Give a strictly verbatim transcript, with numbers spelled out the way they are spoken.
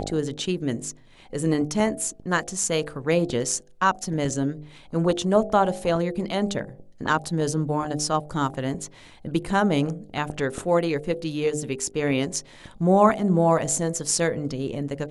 to his achievements is an intense, not to say courageous, optimism in which no thought of failure can enter, an optimism born of self-confidence and becoming, after forty or fifty years of experience, more and more a sense of certainty in the